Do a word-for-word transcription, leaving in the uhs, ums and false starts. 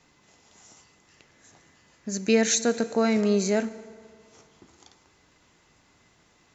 сбер что такое мизер